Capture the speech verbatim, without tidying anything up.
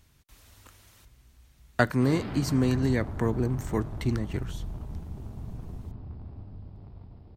Acne is mainly a problem for teenagers.